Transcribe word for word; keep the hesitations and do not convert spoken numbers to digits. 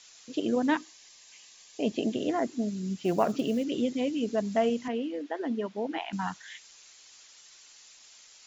Chị luôn á. Thì chị nghĩ là, ừm, chỉ bọn chị mới bị như thế vì gần đây thấy rất là nhiều bố mẹ mà